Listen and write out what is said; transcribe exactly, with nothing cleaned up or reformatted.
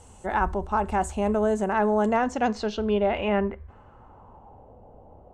your Apple Podcast handle is, and I will announce it on social media. And